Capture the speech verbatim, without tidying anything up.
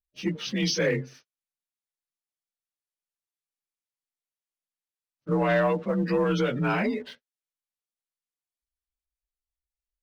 keeps me safe. Do I open doors at night?